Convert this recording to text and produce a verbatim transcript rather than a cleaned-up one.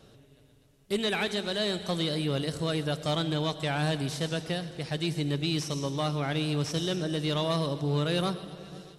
إن العجب لا ينقضي أيها الإخوة إذا قارنا واقع هذه الشبكة بحديث النبي صلى الله عليه وسلم الذي رواه أبو هريرة